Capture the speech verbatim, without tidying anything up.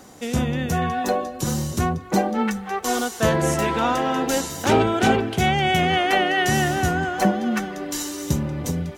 On a fat cigar without a care.